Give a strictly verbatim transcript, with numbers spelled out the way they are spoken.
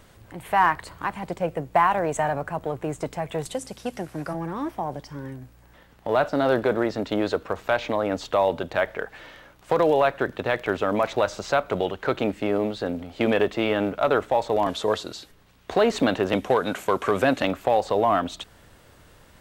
In fact, I've had to take the batteries out of a couple of these detectors just to keep them from going off all the time. Well, that's another good reason to use a professionally installed detector. Photoelectric detectors are much less susceptible to cooking fumes and humidity and other false alarm sources. Placement is important for preventing false alarms.